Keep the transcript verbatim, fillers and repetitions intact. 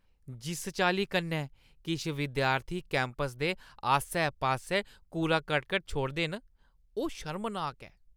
जिस चाल्ली कन्नै किश विद्यार्थी कैंपस दे आस्सै-पास्सै कूड़ा-करकट छोड़दे न, ओह् शर्मनाक ऐ।